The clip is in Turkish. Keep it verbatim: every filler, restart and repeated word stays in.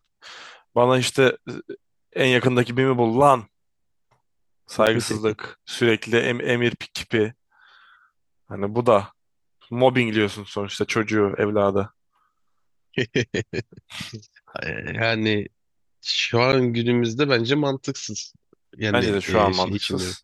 Bana işte en yakındaki BİM'i bul lan. Saygısızlık, sürekli em- emir kipi. Hani bu da mobbing diyorsun sonuçta çocuğu, evladı. Yani şu an günümüzde bence mantıksız. Yani Bence de şu an e, şey için diyorum. mantıksız.